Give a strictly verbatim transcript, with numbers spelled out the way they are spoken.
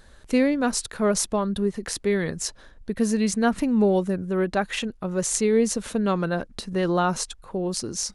Theory must correspond with experience, because it is nothing more than the reduction of a series of phenomena to their last causes.